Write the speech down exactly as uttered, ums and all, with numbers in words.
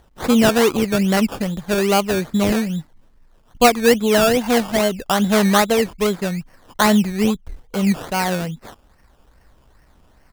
She never even mentioned her lover's name, but would lay her head on her mother's bosom and weep in silence.